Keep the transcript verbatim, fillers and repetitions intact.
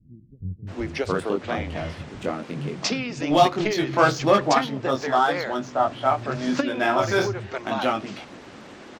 We've just First Look podcast with Jonathan K. Teasing Welcome to First Look, Washington Post Live's one-stop shop for news and analysis. I'm Jonathan K.